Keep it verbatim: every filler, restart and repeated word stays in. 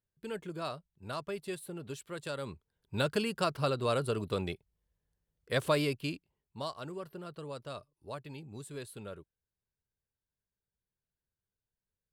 చెప్పినట్లుగా నాపై చేస్తున్న దుష్ప్రచారం నకిలీ ఖాతాల ద్వారా జరుగుతోంది. ఎఫ్ఐఏకి, మా అనువర్తనా తరువాత వాటిని మూసివేస్తున్నారు.